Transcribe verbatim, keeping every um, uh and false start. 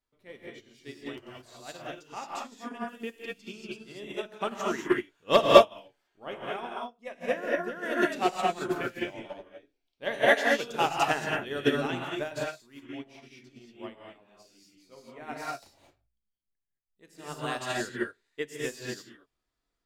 Okay, slide of the top two hundred fifty teams in the country. Uh-oh. Right now? Yeah, they're, they're in the top two hundred fifty already. They're, they're actually in the top ten. They're the ninth best three-point shooting team right now in the S E C. So, yes, it's not last year. It's this year.